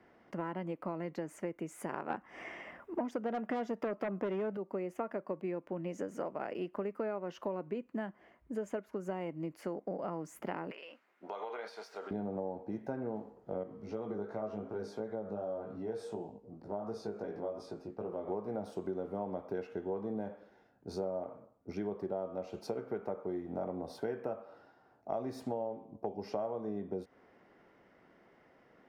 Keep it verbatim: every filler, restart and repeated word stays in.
otvaranje koledža Sveti Sava. Možda da nam kažete o tom periodu koji je svakako bio pun izazova i koliko je ova škola bitna za srpsku zajednicu u Australiji. Blagodarim sestra Biljana na ovom pitanju. Želio bih da kažem pre svega da jesu dvadeseta i dvadeset prva godina su bile veoma teške godine za život i rad naše crkve, tako i naravno sveta, ali smo pokušavali bez